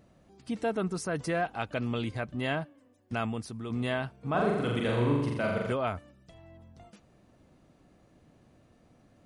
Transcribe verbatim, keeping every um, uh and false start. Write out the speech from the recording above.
Kita tentu saja akan melihatnya, namun sebelumnya, mari terlebih dahulu kita berdoa.